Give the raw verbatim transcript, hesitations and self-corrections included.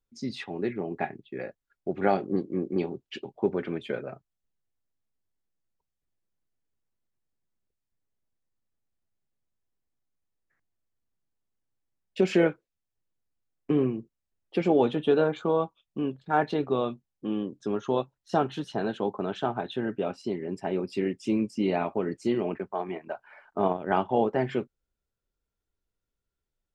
技穷的这种感觉。我不知道你你你会不会这么觉得？就是嗯，就是我就觉得说，嗯，它这个，嗯，怎么说？像之前的时候，可能上海确实比较吸引人才，尤其是经济啊或者金融这方面的，呃，然后但是